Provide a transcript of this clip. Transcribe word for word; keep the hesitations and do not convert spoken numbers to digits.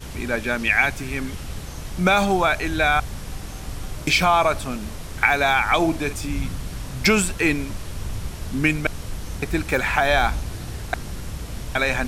إلى جامعاتهم ما هو إلا إشارة على عودة جزء من تلك الحياة عليها